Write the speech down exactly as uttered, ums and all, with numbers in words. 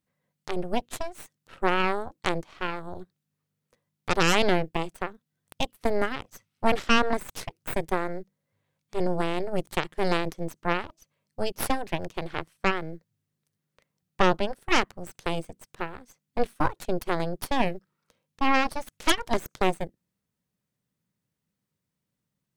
and witches prowl and howl. But I know better. It's the night when harmless tricks are done, and when, with jack-o'-lanterns bright, we children can have fun. Bobbing for apples plays its part, and fortune-telling too. There are just countless pleasant